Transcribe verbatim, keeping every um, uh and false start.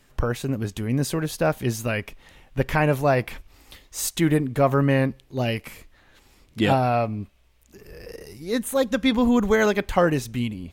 person that was doing this sort of stuff is like the kind of like student government, like, yeah. um, it's like the people who would wear like a TARDIS beanie,